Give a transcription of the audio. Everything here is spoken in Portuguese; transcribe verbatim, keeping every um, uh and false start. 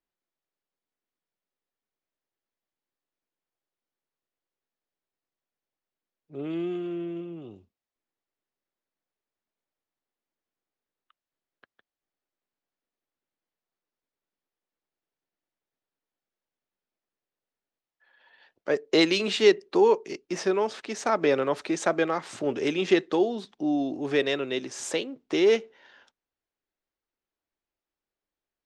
Hum. Eh, ele injetou i isso eu não fiquei sabendo, eu não fiquei sabendo a fundo. Ele injetou os o o veneno nele sem ter